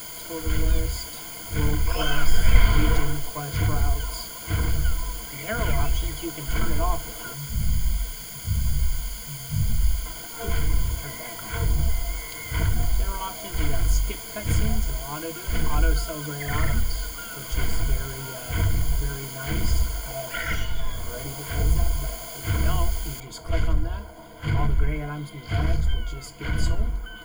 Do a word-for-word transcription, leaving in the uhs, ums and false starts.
Total list, world quest, region, quest routes. The arrow options, you can turn it off if you turn it back on. General options, you got skip cutscenes, it'll auto do it, auto sell gray items, which is very, uh, very nice. I haven't already proposed that, but if you don't, you just click on that. All the gray items in the bags will just get sold.